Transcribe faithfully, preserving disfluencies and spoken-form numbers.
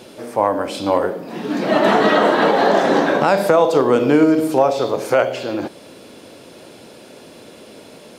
Farmer snort. I felt a renewed flush of affection.